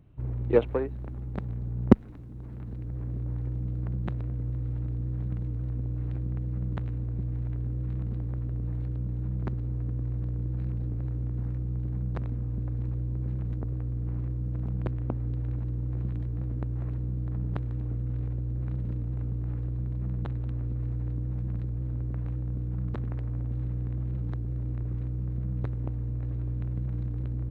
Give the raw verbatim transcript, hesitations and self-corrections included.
Yes, please.